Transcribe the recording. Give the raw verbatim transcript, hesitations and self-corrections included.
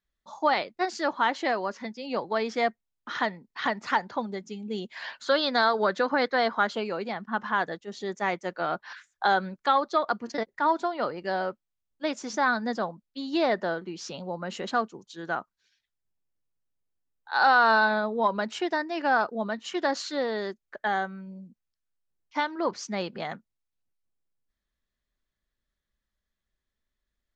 会，但是滑雪我曾经有过一些很很惨痛的经历，所以呢，我就会对滑雪有一点怕怕的，就是在这个嗯高中呃不是高中有一个类似像那种毕业的旅行，我们学校组织的。呃，我们去的那个，我们去的是嗯 Kamloops 那边。